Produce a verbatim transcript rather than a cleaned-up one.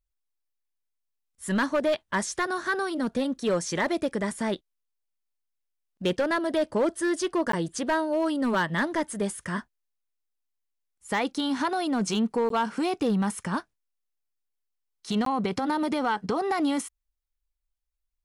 スマホで明日のハノイの天気を調べてください。ベトナムで交通事故が一番多いのは何月ですか？最近ハノイの人口は増えていますか？昨日ベトナムではどんなニュース